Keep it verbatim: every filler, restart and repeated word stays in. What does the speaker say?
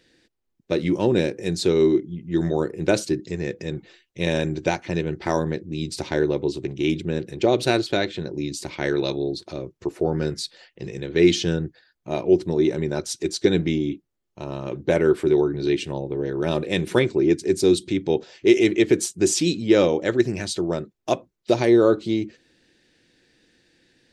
but you own it. And so you're more invested in it. And, and that kind of empowerment leads to higher levels of engagement and job satisfaction. It leads to higher levels of performance and innovation. Uh, ultimately, I mean, that's, it's going to be uh, better for the organization all the way around. And frankly, it's, it's those people, if, if it's the C E O, everything has to run up the hierarchy.